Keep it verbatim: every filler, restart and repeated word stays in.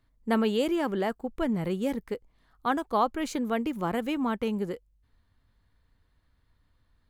நம்ம ஏரியாவுல குப்ப நெறைய இருக்கு, ஆனா கார்ப்பரேஷன் வண்டி வரவே மாட்டேங்குது.